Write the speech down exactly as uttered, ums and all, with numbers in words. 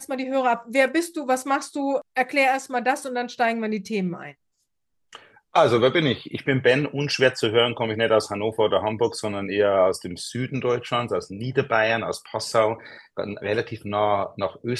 erstmal die Hörer ab. Wer bist du? Was machst du? Erklär erstmal das und dann steigen wir in die Themen ein. Also, wer bin ich? Ich bin Ben. Unschwer zu hören, komme ich nicht aus Hannover oder Hamburg, sondern eher aus dem Süden Deutschlands, aus Niederbayern, aus Passau, dann relativ nah nach Österreich.